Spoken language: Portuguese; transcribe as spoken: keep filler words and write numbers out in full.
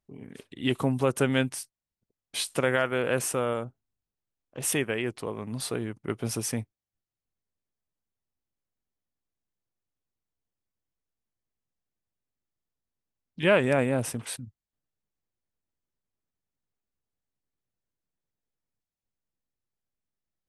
ia completamente estragar essa, essa ideia toda. Não sei, eu, eu penso assim. Yeah, yeah, yeah, cem por cento.